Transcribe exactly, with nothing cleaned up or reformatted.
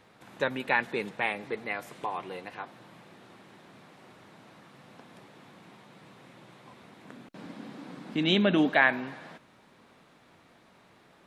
จะมีการเปลี่ยนแปลงเป็นแนวสปอร์ตเลยนะครับทีนี้มาดูกัน